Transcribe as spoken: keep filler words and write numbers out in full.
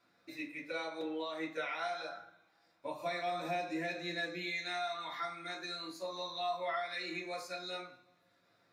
كتاب الله تعالى وخير الهدي هدي نبينا محمد صلى الله عليه وسلم